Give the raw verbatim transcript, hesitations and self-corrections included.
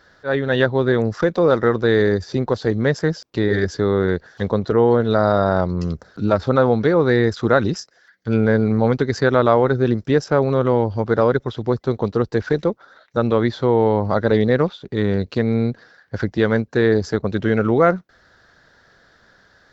Hay un hallazgo de un feto de alrededor de cinco o seis meses que se encontró en la, la zona de bombeo de Suralis. En el momento que se hacían las labores de limpieza, uno de los operadores, por supuesto, encontró este feto, dando aviso a Carabineros, eh, quien efectivamente se constituyó en el lugar.